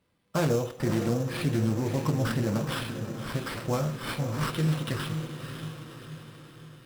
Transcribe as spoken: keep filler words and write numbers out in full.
Alors, Pélédon fit de nouveau recommencer la marche, cette fois sans disqualification.